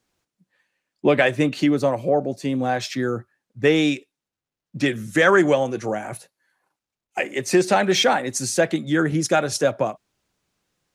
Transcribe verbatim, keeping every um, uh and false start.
Look, I think he was on a horrible team last year. They did very well in the draft. It's his time to shine. It's the second year. He's got to step up.